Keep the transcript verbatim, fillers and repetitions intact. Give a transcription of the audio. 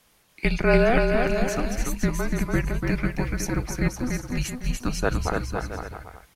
El radar, el radar es un sistema que permite reconocer objetos distintos al mar.